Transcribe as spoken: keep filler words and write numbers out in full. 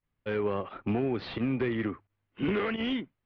お前はもう死んでいる。何？